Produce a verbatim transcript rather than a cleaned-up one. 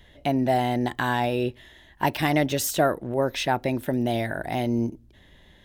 And then I I kind of just start workshopping from there. And